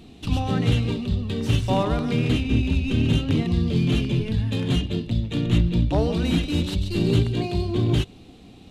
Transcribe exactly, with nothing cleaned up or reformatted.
Morning for a million years. Only each evening